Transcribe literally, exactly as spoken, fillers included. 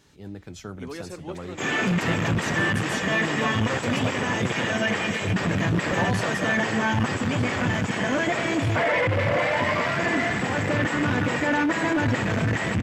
in the conservative sensibility.